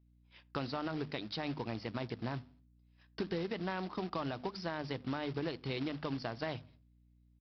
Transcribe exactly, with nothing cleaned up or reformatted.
còn do năng lực cạnh tranh của ngành dệt may Việt Nam. Thực tế Việt Nam không còn là quốc gia dệt may với lợi thế nhân công giá rẻ.